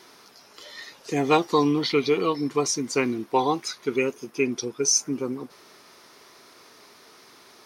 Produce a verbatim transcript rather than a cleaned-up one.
Der Wärter nuschelte irgendwas in seinen Bart, gewährte den Touristen dann aber